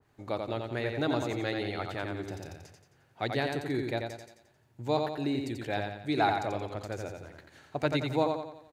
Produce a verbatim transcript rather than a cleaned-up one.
gatnak, melyet nem az én mennyei atyám ültetett. Hagyjátok őket, vak létükre világtalanokat vezetnek. Ha pedig vak